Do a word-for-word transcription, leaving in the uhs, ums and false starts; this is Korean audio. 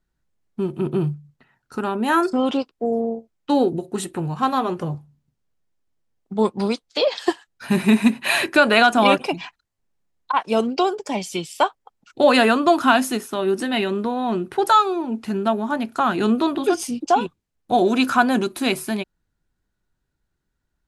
응, 응, 응. 그러면 그리고 또 먹고 싶은 거 하나만 더. 뭐, 뭐 있지? 그건 내가 이렇게, 정할게. 아, 연돈 갈 수 있어? 어, 야, 연돈 갈 수 있어. 요즘에 연돈 포장된다고 하니까 연돈도 어, 진짜? 솔직히 어, 우리 가는 루트에 있으니까.